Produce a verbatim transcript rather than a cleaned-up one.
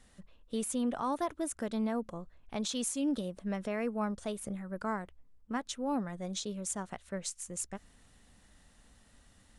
He seemed all that was good and noble, and she soon gave him a very warm place in her regard, much warmer than she herself at first suspected.